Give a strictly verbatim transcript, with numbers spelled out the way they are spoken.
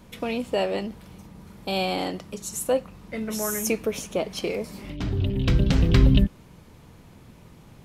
twenty-seven, and it's just like in the morning super sketchy.